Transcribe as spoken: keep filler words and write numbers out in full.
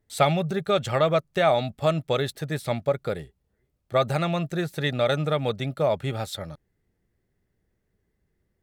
ସାମୁଦ୍ରିକ ଝଡ଼ବାତ୍ୟା ଅମ୍ଫନ ପରିସ୍ଥିତି ସମ୍ପର୍କରେ ପ୍ରଧାନମନ୍ତ୍ରୀ ଶ୍ରୀ ନରେନ୍ଦ୍ର ମୋଦୀଙ୍କ ଅଭିଭାଷଣ ।